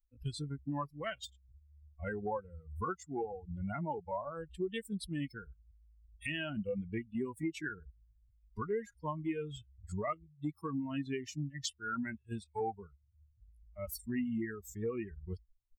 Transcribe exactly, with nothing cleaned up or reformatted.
the Pacific Northwest. I award a virtual Nanaimo bar to a difference maker. And on the big deal feature, British Columbia's drug decriminalization experiment is over. A three-year failure with